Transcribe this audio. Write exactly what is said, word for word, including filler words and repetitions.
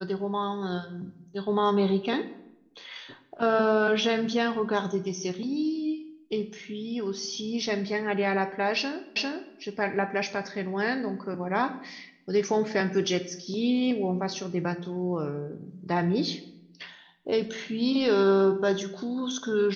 des romans, euh, des romans américains. Euh, j'aime bien regarder des séries et puis aussi j'aime bien aller à la plage. J'ai pas la plage pas très loin, donc euh, voilà. Des fois on fait un peu de jet ski ou on va sur des bateaux euh, d'amis. Et puis euh, bah du coup ce que